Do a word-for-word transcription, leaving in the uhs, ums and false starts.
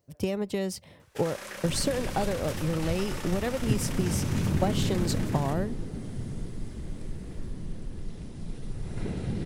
damages or or certain other, or you're late, whatever these these questions are,